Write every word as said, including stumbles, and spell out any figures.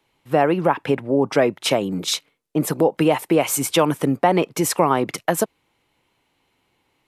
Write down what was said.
very rapid wardrobe change into what B F B S's Jonathan Bennett described as a